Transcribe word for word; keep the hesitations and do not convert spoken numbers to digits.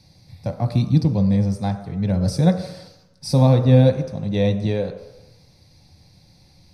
Aki YouTube-on néz, az látja, hogy miről beszélek. Szóval, hogy uh, itt van ugye egy, uh,